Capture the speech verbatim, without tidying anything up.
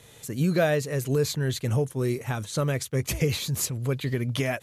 so that you guys as listeners can hopefully have some expectations of what you're going to get